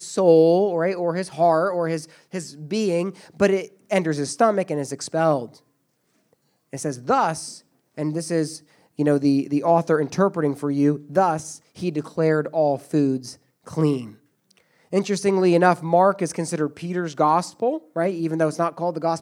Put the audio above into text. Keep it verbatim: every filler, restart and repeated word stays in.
soul, right, or his heart, or his, his being, but it enters his stomach and is expelled. It says, thus, and this is, you know, the, the author interpreting for you, thus he declared all foods clean. Interestingly enough, Mark is considered Peter's gospel, right? Even though it's not called the Gospel